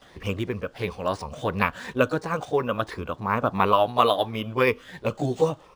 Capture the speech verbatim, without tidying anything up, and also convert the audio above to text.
เพลงที่เป็นแบบเพลงของเรา สอง คนน่ะ แล้วก็จ้างคนน่ะมาถือดอกไม้แบบมาล้อม มาล้อมมิ้นท์เว้ย แล้วกูก็